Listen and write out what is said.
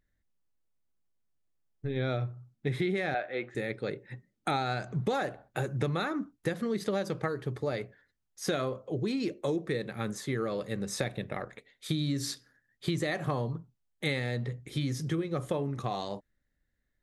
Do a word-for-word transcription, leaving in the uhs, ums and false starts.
Yeah. Yeah, exactly. Uh, but uh, the mom definitely still has a part to play. So we open on Cyril in the second arc. He's he's at home and he's doing a phone call